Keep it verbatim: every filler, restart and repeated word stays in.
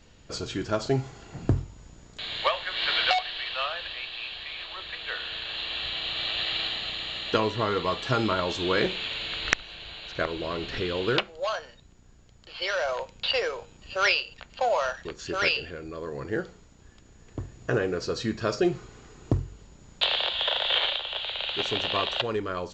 S S U testing. Welcome to the W B nine A E T repeater. That was probably about ten miles away. It's got a long tail there. One, zero, two, three, four. Let's see three. If I can hit another one here. And nine S S U testing. This one's about twenty miles.